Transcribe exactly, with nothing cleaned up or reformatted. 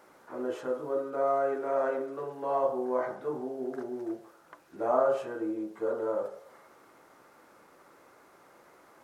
ونشهد أن لا إله إلا الله وحده لا شريك له